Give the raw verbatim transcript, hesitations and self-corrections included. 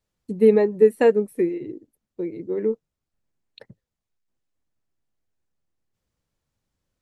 qui démane de ça, donc c'est trop rigolo.